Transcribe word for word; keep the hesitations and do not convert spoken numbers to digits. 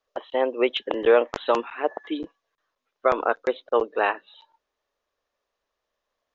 a sandwich and drank some hot tea from a crystal glass.